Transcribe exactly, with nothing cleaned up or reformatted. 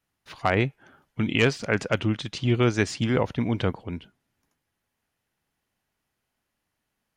Frei und erst als adulte Tiere sessil auf dem Untergrund.